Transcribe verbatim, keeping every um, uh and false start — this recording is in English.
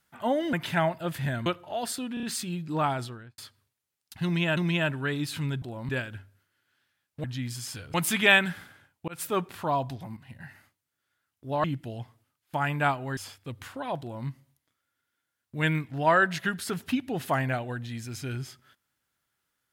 own account of him, but also to see Lazarus, whom he had, whom he had raised from the dead. What Jesus is. Once again, what's the problem here? Large people find out where's the problem. When large groups of people find out where Jesus is,